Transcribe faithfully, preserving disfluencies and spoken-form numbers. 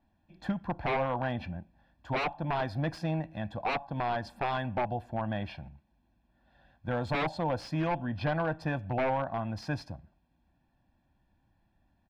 two-propeller arrangement to optimize mixing and to optimize fine bubble formation. There is also a sealed regenerative blower on the system.